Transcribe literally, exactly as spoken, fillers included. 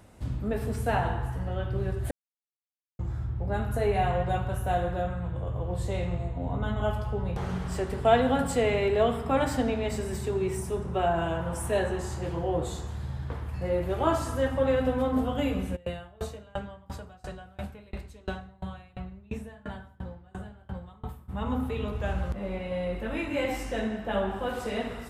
מפוסל, זאת אומרת, הוא יוצא, הוא גם צייר, הוא גם פסל, הוא גם רושם, הוא אמן רב תחומי. שאת יכולה לראות שלאורך כל השנים יש איזשהו עיסוק בנושא הזה של ראש. וראש זה יכול להיות המון דברים, זה הראש שלנו, המחשבה שלנו, האינטלקט שלנו, מי זה אנחנו, מה זה אנחנו, מה מפעיל אותנו. תמיד יש כאן תערוכות שאיך